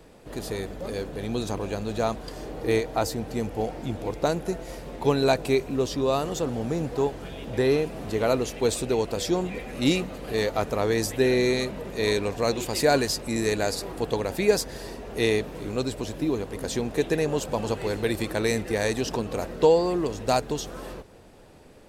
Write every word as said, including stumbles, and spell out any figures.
Que se, eh, venimos desarrollando ya eh, hace un tiempo importante, con la que los ciudadanos al momento de llegar a los puestos de votación y eh, a través de eh, los rasgos faciales y de las fotografías eh, y unos dispositivos de aplicación que tenemos, vamos a poder verificar la identidad de ellos contra todos los datos